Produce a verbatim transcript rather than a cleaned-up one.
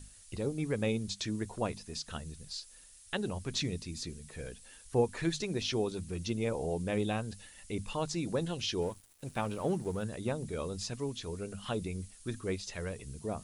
It only remained to requite this kindness, and an opportunity soon occurred. For coasting the shores of Virginia or Maryland, a party went on shore and found an old woman, a young girl, and several children hiding with great terror in the grass.